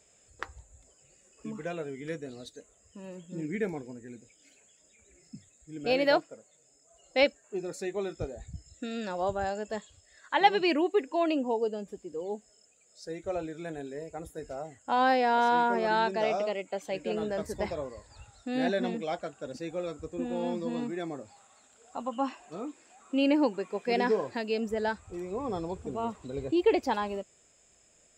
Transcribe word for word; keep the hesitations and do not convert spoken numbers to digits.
ಈ ಬಿಡಲ್ಲ ನೀವು ಇಳಿದೇನು ಅಷ್ಟೇ ನೀವು ವಿಡಿಯೋ ಮಾಡ್ಕೊಂಡು ಕೇಳಿದ್ದು ಏನಿದು ಬೇಬ್ ಇದರ ಸೈಕಲ್ ಇರ್ತದೆ ಹ್ಮ್ ಅವ ಆಗುತ್ತೆ ಅಲ್ಲ ಬೇಬಿ ರೂಪ್ ಇಟ್ಕೊಂಡು ಹಿಂಗ್ ಹೋಗೋದು ಅನ್ಸುತ್ತಿದ್ದು ಸೈಕಲ್ ಅಲ್ಲಿ ಇರ್ಲೇನಲ್ಲಿ ಕಾಣಿಸ್ತಾ ಆ ಯಾ ಯಾ ಕರೆಕ್ಟ್ ಕರೆಕ್ಟ್ ಸೈಕ್ಲಿಂಗ್ ಅನ್ಸುತ್ತೆ ಮೇಲೆ ನಮಗೆ ಲಾಕ್ ಆಗ್ತಾರೆ ಸೈಕಲ್ ಅಂತ ತುಳ್ಕೊಂಡು ಹೋಗೋದು ವಿಡಿಯೋ ಮಾಡು ಅಬ್ಬಬ್ಬಾ ನೀನೇ ಹೋಗ್ಬೇಕು ಓಕೆನಾ ಆ ಗೇಮ್ಸ್ ಎಲ್ಲ ಈಗ ನಾನು ಹೋಗ್ತೀನಿ ಬೆಳಗ್ಗೆ ಈ ಕಡೆ ಚೆನ್ನಾಗಿದೆ